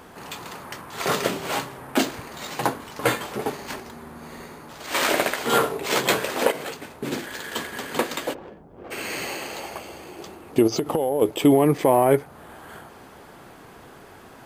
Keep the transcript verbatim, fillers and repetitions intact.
Give us a call at two one five,